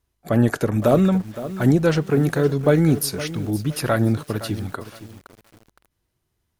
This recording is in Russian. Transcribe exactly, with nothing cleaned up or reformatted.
По некоторым данным, они даже проникают в больницы, чтобы убить раненых противников.